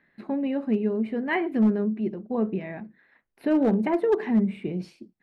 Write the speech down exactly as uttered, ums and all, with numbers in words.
聪明又很优秀，那你怎么能比得过别人？所以我们家就看学习。